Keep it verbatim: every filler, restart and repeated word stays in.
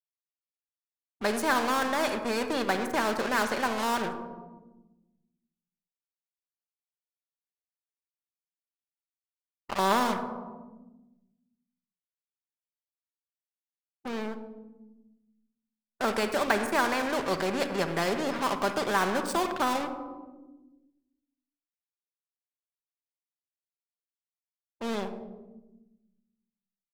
Bánh xèo ngon đấy, thế thì bánh xèo chỗ nào sẽ là ngon? Ờ. Ừ. Ở cái chỗ bánh xèo nem lụi ở cái địa điểm đấy thì họ có tự làm nước sốt không? Ừ.